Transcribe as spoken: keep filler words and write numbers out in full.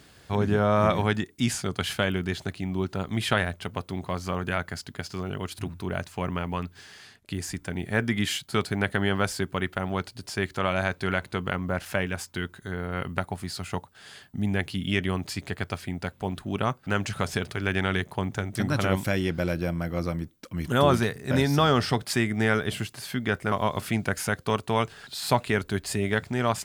hogy, uh, hogy iszonyatos fejlődésnek indult a mi saját csapatunk azzal, hogy elkezdtük ezt az anyagot struktúrált formában készíteni. Eddig is tudod, hogy nekem ilyen veszőparipám volt, hogy a cégtől a lehető legtöbb ember, fejlesztők, back office-osok, mindenki írjon cikkeket a fintech pont hu-ra. Nem csak azért, hogy legyen elég contentünk, nem hanem... csak a fejébe legyen meg az, amit, amit tud. Azért, én nagyon sok cégnél, és most ez független a, a fintech szektortól, szakértő cégeknél azt